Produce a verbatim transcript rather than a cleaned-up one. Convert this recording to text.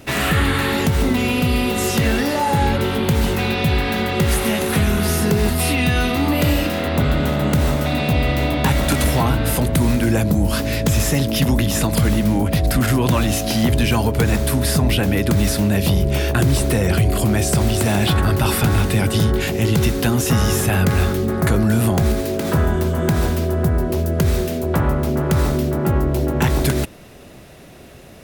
L'amour, c'est celle qui vous glisse entre les mots, toujours dans l'esquive, du genre open à tout sans jamais donner son avis. Un mystère, une promesse sans visage, un parfum interdit, elle était insaisissable, comme le vent.